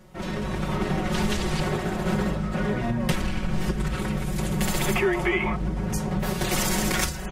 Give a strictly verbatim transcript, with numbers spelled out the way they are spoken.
Securing B.